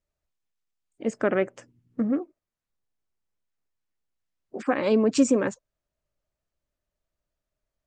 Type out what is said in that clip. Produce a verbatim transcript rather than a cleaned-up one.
Es correcto. Ujú. Uf, hay muchísimas.